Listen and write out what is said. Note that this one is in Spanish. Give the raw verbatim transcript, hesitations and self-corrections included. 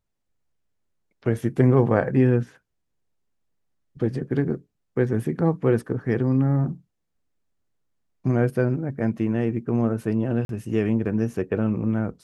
Pues sí tengo varios. Pues yo creo que, pues así como por escoger uno, una vez estaba en la cantina y vi como dos señoras así ya bien grandes sacaron una